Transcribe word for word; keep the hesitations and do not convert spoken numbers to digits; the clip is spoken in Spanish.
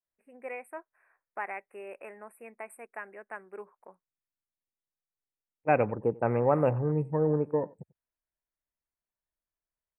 ingresos para que él no sienta ese cambio tan brusco. Claro, porque también cuando es un hijo único,